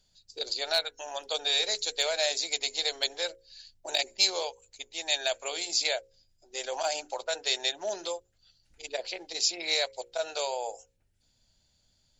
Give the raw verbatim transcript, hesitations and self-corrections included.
cercionar un montón de derechos, te van a decir que te quieren vender un activo que tiene en la provincia de lo más importante en el mundo, y la gente sigue apostando